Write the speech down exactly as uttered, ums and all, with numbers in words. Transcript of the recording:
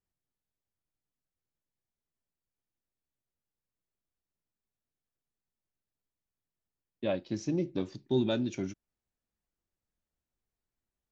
Ya kesinlikle futbolu ben de çocuk